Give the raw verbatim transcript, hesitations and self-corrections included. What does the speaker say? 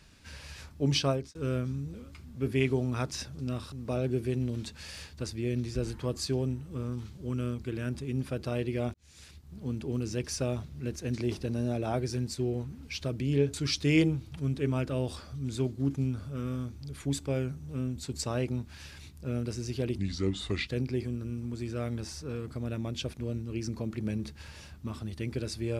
Umschaltbewegungen ähm, hat nach Ballgewinn und dass wir in dieser Situation äh, ohne gelernte Innenverteidiger und ohne Sechser letztendlich dann in der Lage sind, so stabil zu stehen und eben halt auch so guten äh, Fußball äh, zu zeigen. Äh, das ist sicherlich nicht selbstverständlich und dann muss ich sagen, das äh, kann man der Mannschaft nur ein Riesenkompliment machen. Ich denke, dass wir